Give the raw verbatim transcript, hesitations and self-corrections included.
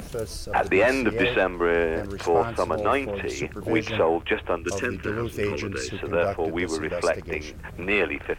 At the end of December for summer ninety, we'd sold just under ten thousand holidays, so therefore we were reflecting nearly fifty